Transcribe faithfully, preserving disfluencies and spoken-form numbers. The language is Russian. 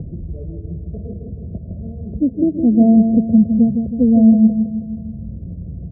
Купи, пожалуйста, конфет Лэнд.